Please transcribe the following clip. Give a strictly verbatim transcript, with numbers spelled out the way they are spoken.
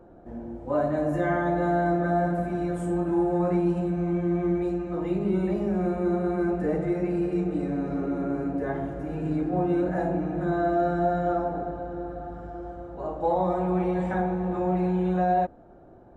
ونزعنا ما في صدورهم من غل تجري من تحتهم الأنهار وقالوا الحمد